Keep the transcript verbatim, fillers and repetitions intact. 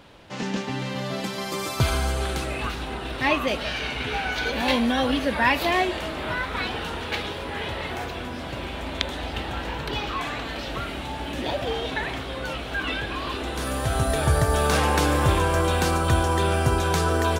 Isaac. Oh no, he's a bad guy?